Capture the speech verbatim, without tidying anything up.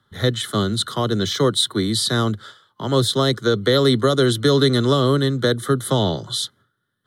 Hedge funds caught in the short squeeze sound almost like the Bailey Brothers building and loan in Bedford Falls.